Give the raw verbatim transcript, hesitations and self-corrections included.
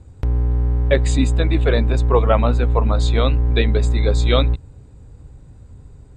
Existen diferentes programas de formación, de investigación